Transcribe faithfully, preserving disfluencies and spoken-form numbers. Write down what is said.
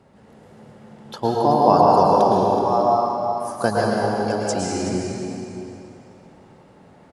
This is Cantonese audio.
土瓜灣角同花附近有冇幼稚園？